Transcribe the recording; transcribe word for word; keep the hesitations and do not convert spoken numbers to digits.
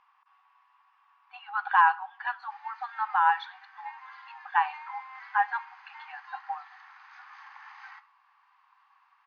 Die Übertragung kann sowohl von Normalschriftnoten in Braillenoten als auch umgekehrt erfolgen.